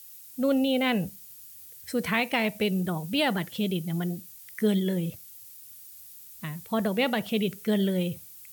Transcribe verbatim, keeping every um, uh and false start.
นู่นนี่นั่นสุดท้ายกลายเป็นดอกเบี้ยบัตรเครดิตเนี่ยมันเกินเลยอ่ะพอดอกเบี้ยบัตรเครดิตเกินเลย